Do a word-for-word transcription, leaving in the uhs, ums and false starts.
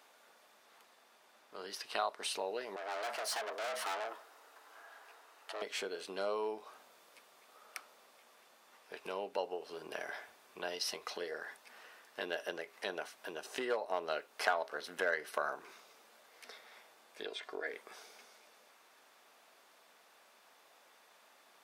Release the caliper slowly. And we're going to look inside the brake funnel to make sure there's no, there's no bubbles in there. Nice and clear. And the, and the, and the, and the feel on the caliper is very firm. Feels great.